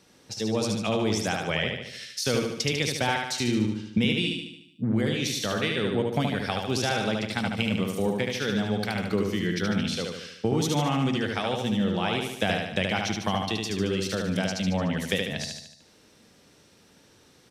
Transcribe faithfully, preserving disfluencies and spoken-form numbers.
It wasn't always that way. So take us back to maybe where you started or what point your health was at. I'd like to kind of paint a before picture, and then we'll kind of go through your journey. So what was going on with your health and your life that, that got you prompted to really start investing more in your fitness?